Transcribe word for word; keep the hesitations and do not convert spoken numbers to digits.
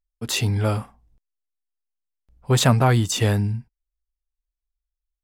我晴了。我想到以前